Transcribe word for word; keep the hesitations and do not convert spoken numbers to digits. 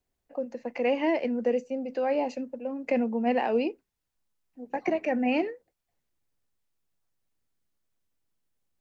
كنت فاكراها المدرسين بتوعي عشان كلهم كانوا جمال قوي. وفاكرة كمان.